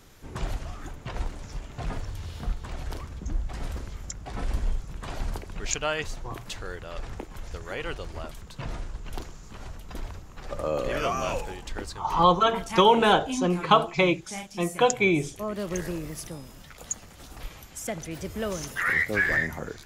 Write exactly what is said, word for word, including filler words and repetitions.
Where should I turret up? The right or the left? Uh, Maybe the left, but your turret's gonna be... How about donuts and cupcakes and cookies? Order will be restored. Sentry deployed. There's no Reinhardt.